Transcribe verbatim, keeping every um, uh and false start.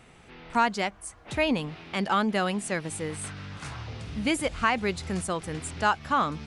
projects, training, and ongoing services. Visit highbridge consultants dot com